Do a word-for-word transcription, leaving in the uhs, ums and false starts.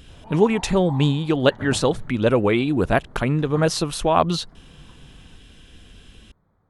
And will you tell me you'll let yourself be led away with that kind of a mess of swabs?